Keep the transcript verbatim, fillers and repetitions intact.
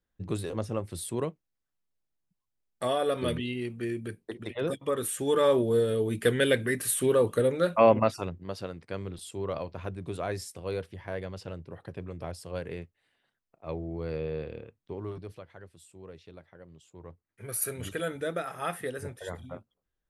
جزء مثلا في الصورة، اه لما بي بي بت- بالشكل كده. بتكبر الصورة و- ويكمل لك بقية الصورة والكلام ده. اه مثلا مثلا تكمل الصورة، او تحدد جزء عايز تغير فيه حاجة، مثلا تروح كاتب له انت عايز تغير ايه، او آه، تقول له يضيف لك حاجة في الصورة، يشيل لك حاجة من الصورة، بس يجيب المشكلة ان ده بقى عافية لازم حاجة تشتريه. عنها.